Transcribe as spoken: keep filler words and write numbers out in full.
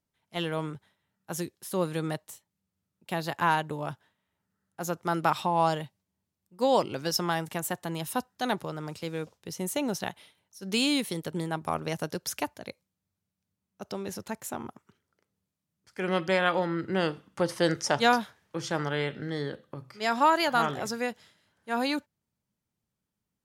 Eller om alltså, sovrummet kanske är då alltså att man bara har golv som man kan sätta ner fötterna på när man kliver upp ur sin säng och sådär. Så det är ju fint att mina barn vet att uppskatta det. Att de är så tacksamma. Ska du möblera om nu på ett fint sätt? Ja. Och känna dig ny och men jag har redan, alltså vi, jag har gjort